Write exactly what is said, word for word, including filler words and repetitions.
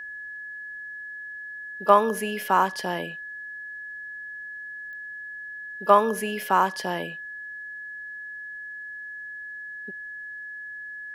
Gong zi fa chai. Gong zi fa chai.